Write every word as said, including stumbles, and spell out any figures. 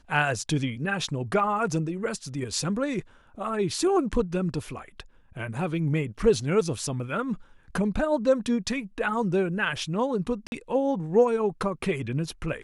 As to the National Guards and the rest of the assembly, I soon put them to flight, and having made prisoners of some of them, compelled them to take down their national and put the old royal cockade in its place.